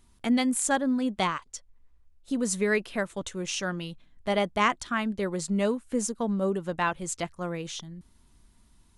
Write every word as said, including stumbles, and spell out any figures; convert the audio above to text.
And then suddenly that. He was very careful to assure me that at that time there was no physical motive about his declaration.